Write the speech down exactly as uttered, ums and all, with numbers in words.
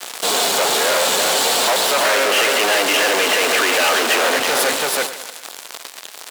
Alright, go sixty-nine, descend and maintain three thousand two hundred.